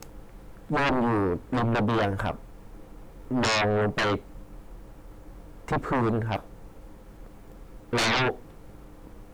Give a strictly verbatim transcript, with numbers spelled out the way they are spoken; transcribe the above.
นอนอยู่ริมระเบียงครับมองลงไปที่พื้นครับแล้ว